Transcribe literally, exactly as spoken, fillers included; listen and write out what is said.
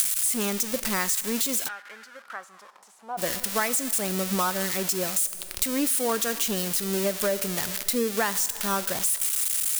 His hand of the past reaches up into the present to smother the rising flame of modern ideals, to reforge our chains when we have broken them, to arrest progress.